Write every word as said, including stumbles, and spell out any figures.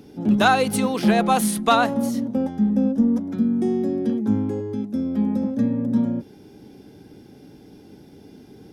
дайте уже поспать.